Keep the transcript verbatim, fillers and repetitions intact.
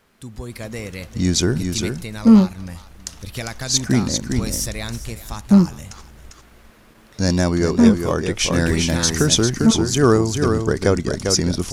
Tu puoi cadere, user, che user. Ti mette in allarme, mm. perché la caduta screening, può essere anche fatale. Mm. Then now we go if our dictionary next cursor equals zero, zero, break out again, same as before.